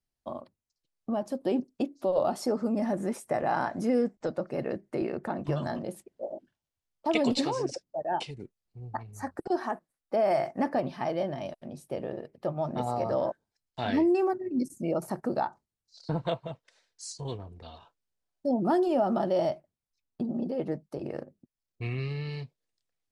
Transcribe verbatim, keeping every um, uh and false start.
まあ、ちょっとい一歩足を踏み外したら、ジューッと溶けるっていう環境なんああ、ですけど、多結構分日本だっ近づたら、ける。うんうんうん。柵張って中に入れないようにしてると思うんですけあど、あ、はい。何にもないんですよ、柵が。そうなんだ。でも間際まで見れるっていう。うーん。